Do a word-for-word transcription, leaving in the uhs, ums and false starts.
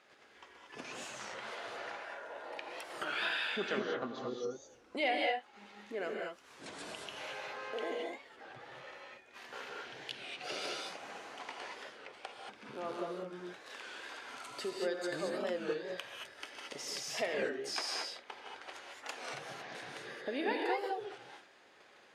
Whichever comes first. Yeah, yeah. You know, you know. Welcome to Brett's Cohen Experience. Have you had Cohen?